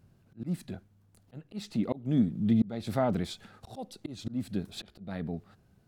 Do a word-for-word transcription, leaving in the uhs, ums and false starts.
liefde. En is die ook nu, die bij zijn vader is. God is liefde, zegt de Bijbel.